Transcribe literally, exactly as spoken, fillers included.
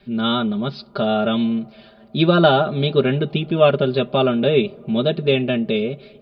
నా నమస్కారం. ఇవాళ మీకు రెండు తీపి వార్తలు చెప్పాలండి. మొదటిది ఏంటంటే